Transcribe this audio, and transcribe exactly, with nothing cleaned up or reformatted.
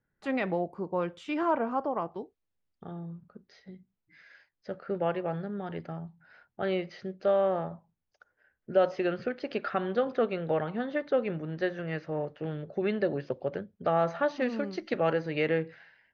나중에 뭐 그걸 취하를 하더라도. 아, 그치. 진짜 그 말이 맞는 말이다. 아니, 진짜, 나 지금 솔직히 감정적인 거랑 현실적인 문제 중에서 좀 고민되고 있었거든? 나 사실 음, 솔직히 말해서 얘를